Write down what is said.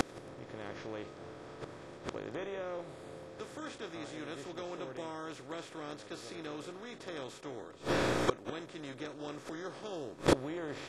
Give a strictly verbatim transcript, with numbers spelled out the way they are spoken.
you can actually play the video. The first of these uh, units will go into bars, restaurants, casinos, and retail stores. But when can you get one for your home? The Weir